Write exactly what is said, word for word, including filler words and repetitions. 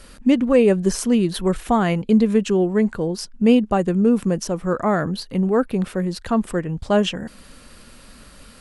Midway of the sleeves were fine individual wrinkles made by the movements of her arms in working for his comfort and pleasure.